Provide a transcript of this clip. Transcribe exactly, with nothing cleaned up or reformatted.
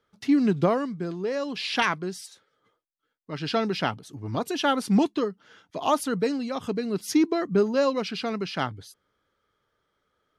Tir nedarim beleil Shabbos, Rosh Hashanah b'Shabbos. U'b'matzei Shabbos mutter v'aser bein liyacha bein letzibur beleil Rosh Hashanah b'Shabbos.